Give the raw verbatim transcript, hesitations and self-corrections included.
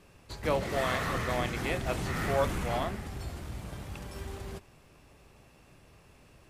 skill point we're going to get. That's the fourth one.